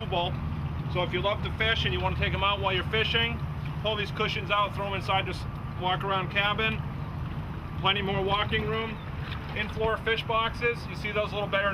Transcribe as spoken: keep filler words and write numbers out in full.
So if you love to fish and you want to take them out while you're fishing, pull these cushions out, throw them inside this walk around cabin. Plenty more walking room. In-floor fish boxes. You see those little better